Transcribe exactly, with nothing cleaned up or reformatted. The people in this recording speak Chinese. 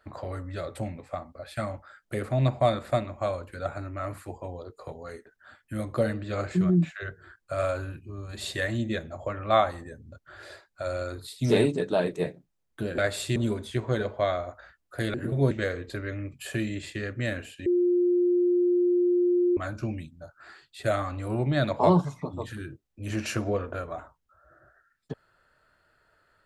口味比较重的饭吧。像北方的话饭的话，我觉得还是蛮符合我的口味的，因为我个人比较喜欢嗯，吃呃呃咸一点的或者辣一点的。呃，因为咸一点，辣一点。对，来西你有机会的话，可以如果在这边吃一些面食，蛮著名的。像牛肉面的话，哦，你是你是吃过的对吧？